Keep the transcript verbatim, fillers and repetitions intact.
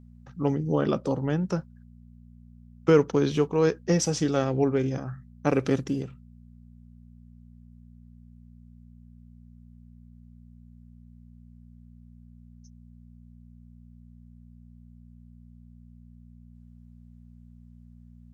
lo mismo de la tormenta. Pero pues yo creo que esa sí la volvería a repetir.